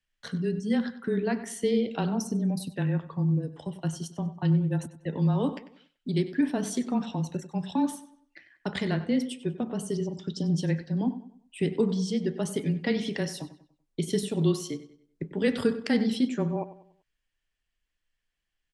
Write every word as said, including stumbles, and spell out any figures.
de dire que l'accès à l'enseignement supérieur comme prof assistant à l'université au Maroc, il est plus facile qu'en France. Parce qu'en France, après la thèse, tu ne peux pas passer les entretiens directement. Tu es obligé de passer une qualification. Et c'est sur dossier. Et pour être qualifié, tu vas avoir